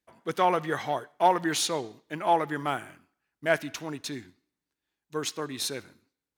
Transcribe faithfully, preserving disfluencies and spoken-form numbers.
with all of your heart, all of your soul, and all of your mind. Matthew twenty-two, verse thirty-seven.